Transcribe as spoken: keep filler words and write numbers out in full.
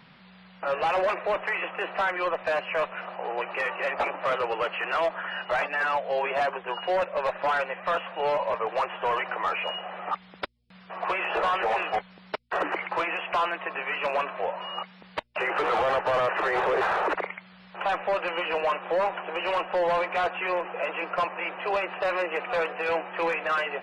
Uh, Lotto one four three, just this time you're the fast truck. We'll get anything further, we'll let you know. Right now, all we have is a report of a fire on the first floor of a one-story commercial. Please respond to, please respond to Division one four. Can you put the run up on our screen, please? Time for Division one four. Division one four, well, we got you. Engine company two eight seven, your third due, two eight nine.